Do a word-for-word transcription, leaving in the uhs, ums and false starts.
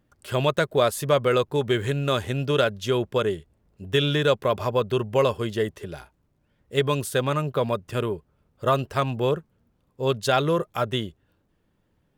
କ୍ଷମତାକୁ ଆସିବା ବେଳକୁ ବିଭିନ୍ନ ହିନ୍ଦୁ ରାଜ୍ୟ ଉପରେ ଦିଲ୍ଲୀର ପ୍ରଭାବ ଦୁର୍ବଳ ହୋଇଯାଇଥିଲା ଏବଂ ସେମାନଙ୍କ ମଧ୍ୟରୁ ରନ୍ଥାମ୍ବୋର୍ ଓ ଜାଲୋର୍ ଆଦି